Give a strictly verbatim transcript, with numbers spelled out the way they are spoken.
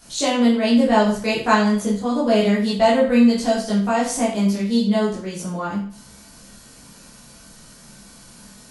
Showman rang the bell with great violence and told the waiter he'd better bring the toast in five seconds or he'd know the reason why.